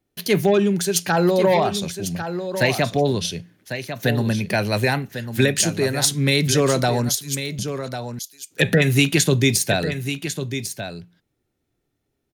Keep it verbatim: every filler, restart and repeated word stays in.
και volume, ξέρεις, καλό ρόας, ας πούμε. Καλό θα έχει απόδοση. Θα έχει φαινομενικά. Δηλαδή, αν βλέπεις ότι δηλαδή, ένας major ανταγωνιστής, major ανταγωνιστής επενδύει και στο digital. Επενδύει και στο digital.